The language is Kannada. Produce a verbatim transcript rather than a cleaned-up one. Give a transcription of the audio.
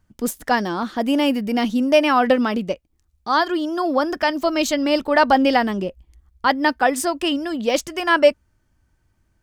ಪುಸ್ತಕನ ಹದಿನೈದು ದಿನ ಹಿಂದೆನೇ ಆರ್ಡರ್ ಮಾಡಿದ್ದೆ, ಆದ್ರೂ ಇನ್ನೂ ಒಂದ್ ಕನ್ಫರ್ಮೇಷನ್ ಮೇಲ್ ಕೂಡ ಬಂದಿಲ್ಲ ನಂಗೆ. ಅದ್ನ ಕಳ್ಸೋಕೆ ಇನ್ನೂ ಎಷ್ಟ್ ದಿನ ಬೇಕು?